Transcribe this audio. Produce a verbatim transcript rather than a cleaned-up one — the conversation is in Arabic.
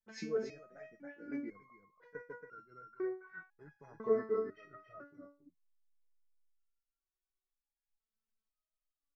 سيوة دايما تحت تحت ليبيا بقى. كده كده يفتح الخريطة دي.